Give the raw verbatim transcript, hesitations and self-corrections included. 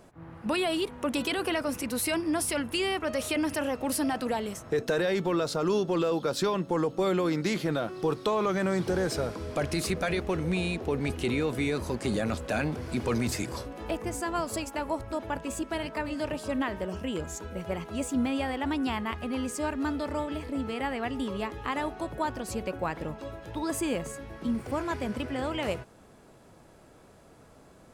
Voy a ir porque quiero que la Constitución no se olvide de proteger nuestros recursos naturales. Estaré ahí por la salud, por la educación, por los pueblos indígenas, por todo lo que nos interesa. Participaré por mí, por mis queridos viejos que ya no están y por mis hijos. Este sábado seis de agosto participa en el Cabildo Regional de Los Ríos, desde las diez y media de la mañana en el Liceo Armando Robles Rivera de Valdivia, Arauco cuatrocientos setenta y cuatro. Tú decides. Infórmate en doble u doble u doble u punto